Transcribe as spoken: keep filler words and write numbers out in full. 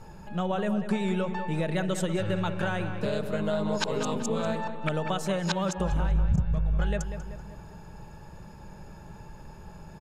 No vales un kilo y guerreando soy el de McCray. Te frenamos con la fuey. No lo pases en muerto high. Voy a comprarle